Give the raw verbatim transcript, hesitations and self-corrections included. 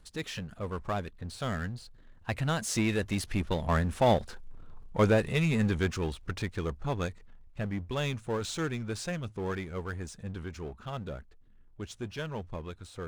jurisdiction over private concerns, I cannot see that these people are in fault, or that any individual's particular public can be blamed for asserting the same authority over his individual conduct, which the general public asserts